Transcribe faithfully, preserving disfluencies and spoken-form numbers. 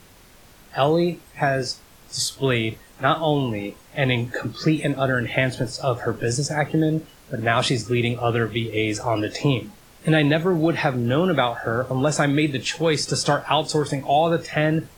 Ellie has displayed not only an in complete and utter enhancements of her business acumen, but now she's leading other V As on the team. And I never would have known about her unless I made the choice to start outsourcing all the ten